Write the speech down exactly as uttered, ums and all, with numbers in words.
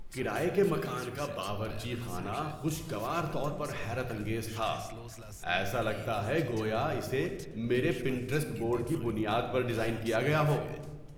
किराए के मकान का बावर्ची खाना खुशगवार तौर पर हैरत अंगेज था। ऐसा लगता है गोया इसे मेरे पिंटरेस्ट बोर्ड की बुनियाद पर डिजाइन किया गया हो।